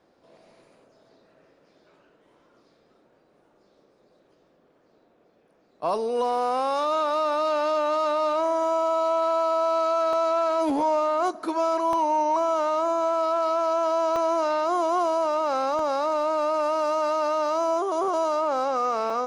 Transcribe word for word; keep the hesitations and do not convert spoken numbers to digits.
الله أكبر الله